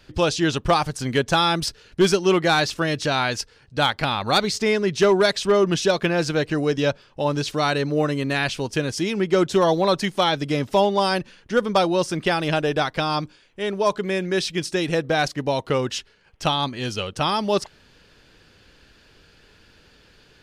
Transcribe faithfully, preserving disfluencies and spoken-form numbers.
Plus years of profits and good times. Visit little guys franchise dot com. Robbie Stanley, Joe Rexrode, Michelle Knezovic here with you on this Friday morning in Nashville, Tennessee. And we go to our one oh two point five The Game phone line, driven by Wilson County Hyundai dot com, and welcome in Michigan State head basketball coach Tom Izzo. Tom, what's